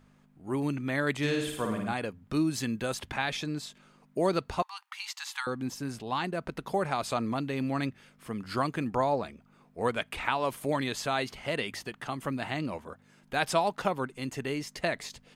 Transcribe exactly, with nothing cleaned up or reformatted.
ruined marriages from a night of booze and dust passions, or the public peace disturbances lined up at the courthouse on Monday morning from drunken brawling, or the California-sized headaches that come from the hangover. That's all covered in today's text